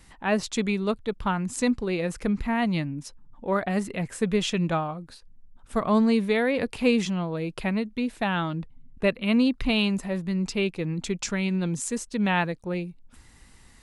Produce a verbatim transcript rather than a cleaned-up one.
as to be looked upon simply as companions or as exhibition dogs, for only very occasionally can it be found that any pains have been taken to train them systematically